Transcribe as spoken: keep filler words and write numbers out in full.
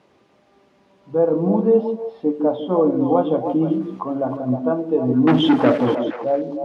Bermúdez se casó en Guayaquil con la cantante de música tropical